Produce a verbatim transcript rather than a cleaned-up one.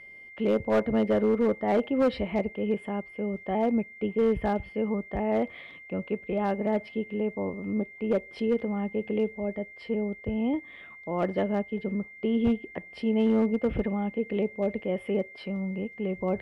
Clay pot में ज़रूर होता है कि वो शहर के हिसाब से होता है, मिट्टी के हिसाब से होता है, क्योंकि प्रयागराज की क्ले मिट्टी अच्छी है तो वहाँ के क्ले पॉट अच्छे होते हैं। और जगह की जो मिट्टी ही अच्छी नहीं होगी तो फिर वहाँ के क्ले पॉट कैसे अच्छे होंगे। Clay pot